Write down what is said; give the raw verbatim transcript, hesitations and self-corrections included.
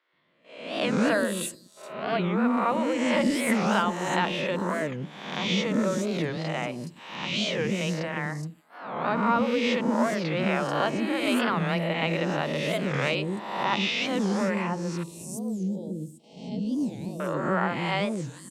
Insert. Well, you always said to yourself that should work. I should go to dinner today. I should make dinner. I probably shouldn't order takeout, so let's make it on like the negative side of shouldn't, right? That should word has a over our heads.